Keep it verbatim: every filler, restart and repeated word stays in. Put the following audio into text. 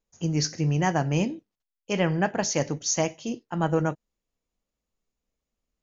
indiscriminadament, eren un apreciat obsequi a Madonna.